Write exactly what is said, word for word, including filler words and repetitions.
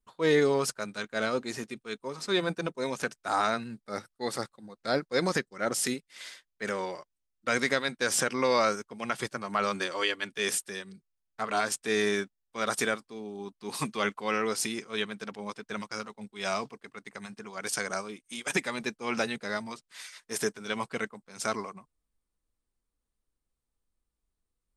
juegos, cantar karaoke, ese tipo de cosas. Obviamente no podemos hacer tantas cosas como tal. Podemos decorar, sí, pero prácticamente hacerlo a- como una fiesta normal donde obviamente este habrá este podrás tirar tu, tu, tu alcohol o algo así. Obviamente no podemos, tenemos que hacerlo con cuidado porque prácticamente el lugar es sagrado y, y básicamente todo el daño que hagamos este tendremos que recompensarlo, ¿no?